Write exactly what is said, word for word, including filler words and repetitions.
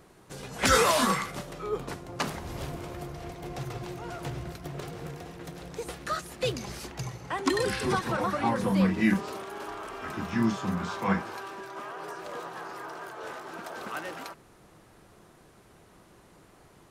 Disgusting! And you will suffer for your sins. On my heels. I could use some respite.